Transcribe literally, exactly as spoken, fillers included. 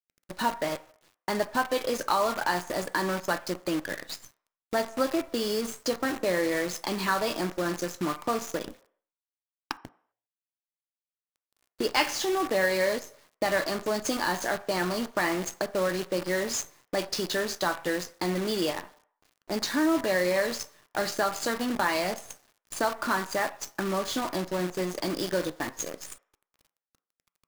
puppet, and the puppet is all of us as unreflected thinkers. Let's look at these different barriers and how they influence us more closely. The external barriers that are influencing us are family, friends, authority figures like teachers, doctors, and the media. Internal barriers are self-serving bias, self-concept, emotional influences, and ego defenses.